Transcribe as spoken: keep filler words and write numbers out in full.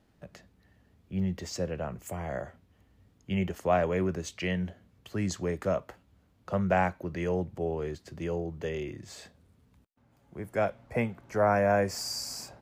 You need to set it on fire. You need to fly away with us, Jin. Please wake up. Come back with the old boys to the old days. We've got pink dry ice.